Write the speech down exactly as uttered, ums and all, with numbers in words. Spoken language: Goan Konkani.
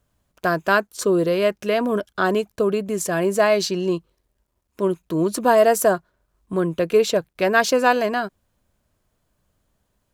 तांतांत सोयरे येतले म्हूण आनीक थोडीं दिसाळीं जाय आशिल्लीं, पूण तूंच भायर आसा म्हणटकीर शक्य नाशें जालें ना.